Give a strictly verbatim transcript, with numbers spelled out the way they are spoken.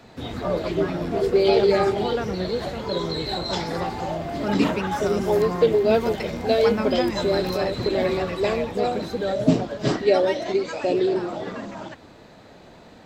Hola, no me gusta, pero me gusta con dipping sauce. Este lugar cuando hablan de la blanca y agua cristalina.